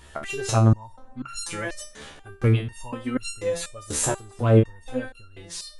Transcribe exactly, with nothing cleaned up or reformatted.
Capture this animal, master it, and bring it before Eurystheus was the seventh labour of Hercules.